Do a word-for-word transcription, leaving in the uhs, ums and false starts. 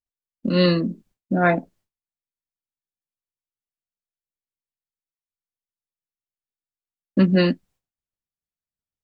Hmm. Ouais. Mhm.